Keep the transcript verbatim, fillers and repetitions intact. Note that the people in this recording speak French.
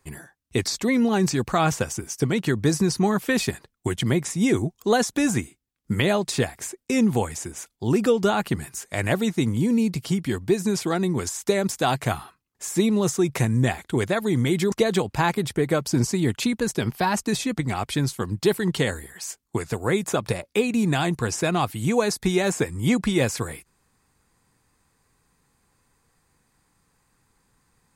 It streamlines your processes to make your business more efficient, which makes you less busy. Mail checks, invoices, legal documents, and everything you need to keep your business running with Stamps dot com. Seamlessly connect with every major schedule package pickups and see your cheapest and fastest shipping options from different carriers. With rates up to eighty-nine percent off U S P S and U P S rates.